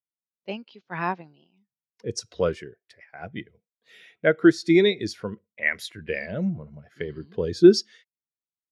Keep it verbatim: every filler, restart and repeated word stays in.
Thank you for having me. It's a pleasure to have you. Now, Christina is from Amsterdam, one of my favorite mm-hmm. places.